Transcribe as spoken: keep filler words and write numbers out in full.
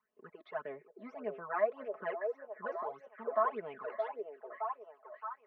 with each other using a variety of clicks, whistles, and body language.